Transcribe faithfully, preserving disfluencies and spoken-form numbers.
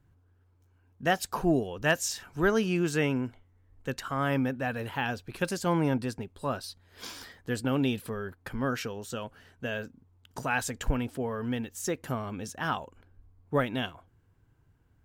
That's cool. That's really using the time that it has, because it's only on Disney Plus. There's no need for commercials, so the classic twenty-four minute sitcom is out right now.